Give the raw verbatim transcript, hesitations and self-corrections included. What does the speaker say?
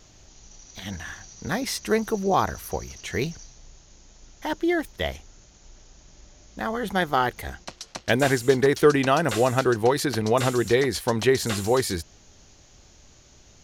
And a nice drink of water for you, Tree. Happy Earth Day. Now where's my vodka? And that has been day thirty-nine of one hundred Voices in one hundred Days from Jason's Voices.